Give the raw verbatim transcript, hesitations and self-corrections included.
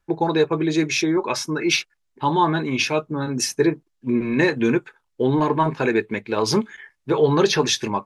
Bu konuda yapabileceği bir şey yok. Aslında iş tamamen inşaat mühendislerine dönüp onlardan talep etmek lazım ve onları çalıştırmak